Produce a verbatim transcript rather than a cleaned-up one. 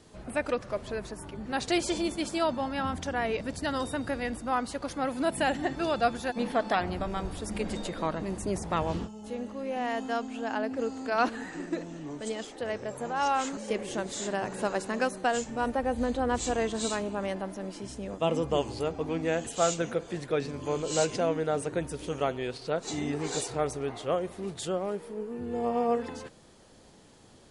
Za krótko przede wszystkim. Na szczęście się nic nie śniło, bo miałam wczoraj wycinaną ósemkę, więc bałam się koszmarów w nocy, ale było dobrze. Mi fatalnie, bo mam wszystkie dzieci chore, więc nie spałam. Dziękuję, dobrze, ale krótko. Ponieważ wczoraj pracowałam, dzisiaj przyszłam się zrelaksować na gospel. Byłam taka zmęczona wczoraj, że chyba nie pamiętam, co mi się śniło. Bardzo dobrze. Ogólnie spałem tylko pięć godzin, bo naleciało mnie na zakońce w przebraniu jeszcze i tylko słuchałem sobie Joyful, Joyful Lord.